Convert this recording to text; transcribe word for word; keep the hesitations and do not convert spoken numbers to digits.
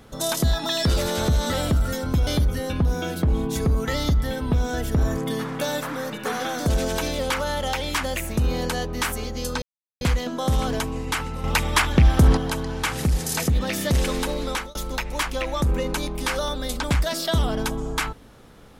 Aprendi que homens nunca choram.